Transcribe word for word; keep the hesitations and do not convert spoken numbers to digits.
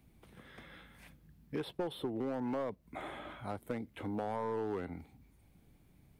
It's supposed to warm up, I think, tomorrow and